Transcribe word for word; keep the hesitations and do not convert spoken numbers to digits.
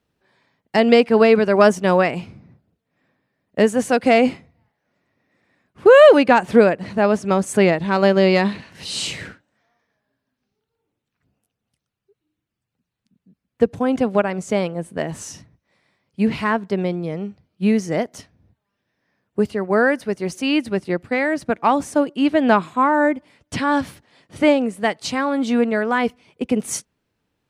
and make a way where there was no way. Is this okay? Woo, we got through it. That was mostly it. Hallelujah. Whew. The point of what I'm saying is this. You have dominion. Use it with your words, with your seeds, with your prayers, but also even the hard, tough things that challenge you in your life. It can